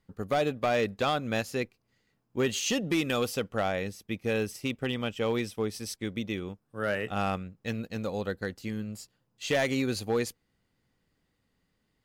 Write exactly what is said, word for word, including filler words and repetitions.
provided by Don Messick, which should be no surprise because he pretty much always voices Scooby-Doo. Right. Um, in, in the older cartoons. Shaggy was voiced